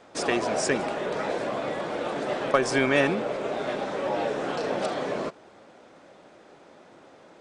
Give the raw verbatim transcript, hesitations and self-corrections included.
Stays in sync. If I zoom in,